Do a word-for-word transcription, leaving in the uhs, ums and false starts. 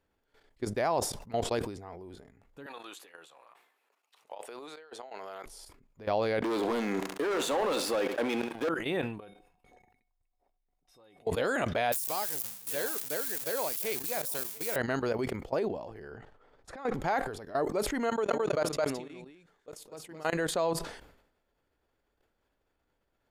Because Dallas most likely is not losing. They're going to lose to Arizona. Well, if they lose to Arizona, then it's, they all they got to do is win. Arizona's like, I mean, they're in, but it's like. Well, they're in a bad spot because they're they're they're like, hey, we got to start. We got to remember that we can play well here. It's kind of like the Packers. Like, right, let's remember that we're the best, best team in the league. Let's let's remind ourselves.